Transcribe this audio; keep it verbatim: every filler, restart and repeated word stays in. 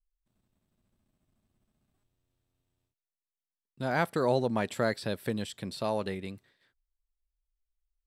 Now, after all of my tracks have finished consolidating,